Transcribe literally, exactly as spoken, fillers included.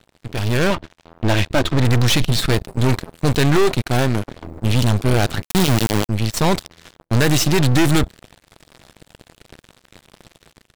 supérieurs n'arrivent pas à trouver les débouchés qu'ils souhaitent. Donc Fontainebleau, qui est quand même une ville un peu attractive, une ville centre, on a décidé de développer